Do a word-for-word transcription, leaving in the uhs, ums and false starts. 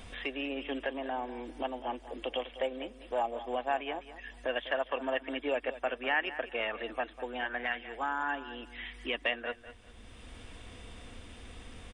decidir juntament amb, bueno, amb, amb tots els tècnics de les dues àrees de deixar de forma definitiva aquest parc viari perquè els infants puguin anar allà a jugar i, i aprendre